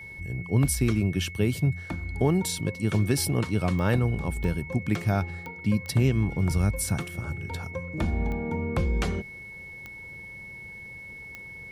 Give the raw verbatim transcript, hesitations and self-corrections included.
In unzähligen Gesprächen und mit ihrem Wissen und ihrer Meinung auf der Republika die Themen unserer Zeit verhandelt haben.